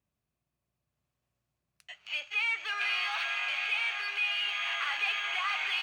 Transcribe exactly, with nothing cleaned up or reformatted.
This is real, this is me, I'm exactly